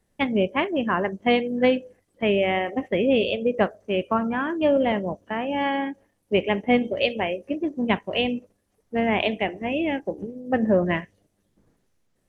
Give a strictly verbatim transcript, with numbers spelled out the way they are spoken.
ngành nghề khác thì họ làm thêm đi, thì à, bác sĩ thì em đi trực thì coi nó như là một cái à, việc làm thêm của em vậy, kiếm thêm thu nhập của em, nên là em cảm thấy à, cũng bình thường à.